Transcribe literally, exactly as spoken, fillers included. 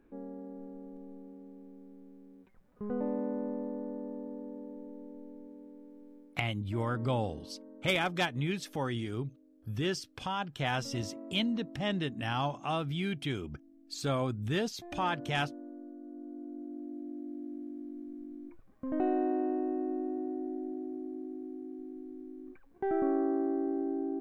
And your goals. Hey, I've got news for you. This podcast is independent now of YouTube. So this podcast